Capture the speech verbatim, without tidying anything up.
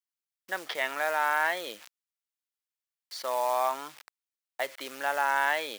น้ำแข็งละลายสองไอติมละลาย